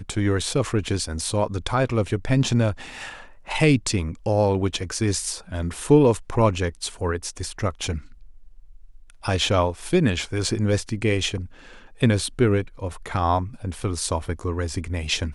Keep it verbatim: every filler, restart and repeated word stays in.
to your suffrages and sought the title of your pensioner, hating all which exists and full of projects for its destruction. I shall finish this investigation in a spirit of calm and philosophical resignation.